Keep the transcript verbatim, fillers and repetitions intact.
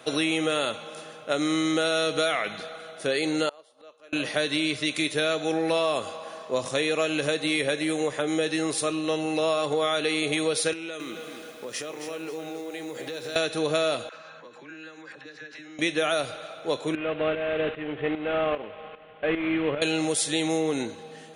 عظيما. أما بعد، فإن أصدق الحديث كتاب الله، وخير الهدي هدي محمد صلى الله عليه وسلم، وشر الأمور محدثاتها، وكل محدثة بدعة، وكل ضلالة في النار. أيها المسلمون،